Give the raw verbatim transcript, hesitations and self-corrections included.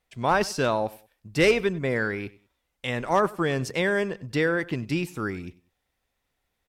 myself, Dave and Mary, and our friends Aaron, Derek, and D three